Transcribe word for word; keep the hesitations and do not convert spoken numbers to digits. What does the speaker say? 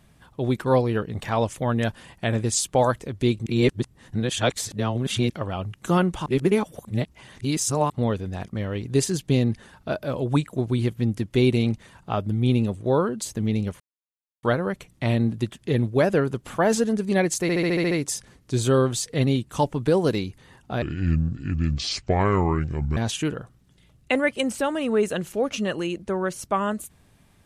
a week earlier in California, and it has sparked a big around gun policy. It's a lot more than that, Mary. This has been a, a week where we have been debating uh, the meaning of words, the meaning of rhetoric, and the, and whether the President of the United States deserves any culpability uh, in, in inspiring a mass shooter. And Rick, in so many ways, unfortunately, the response